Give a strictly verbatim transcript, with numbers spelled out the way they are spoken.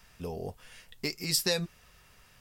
law. Is there